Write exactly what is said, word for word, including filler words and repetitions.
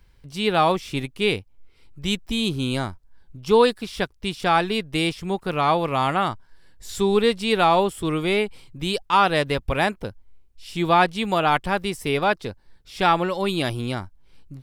जी राव शिर्के दी धीऽ हियां, जो इक शक्तिशाली देशमुख राव राणा सूर्यजीराव सुर्वे दी हारै दे परैंत्त शिवाजी मराठा दी सेवा च शामल होइयां हियां।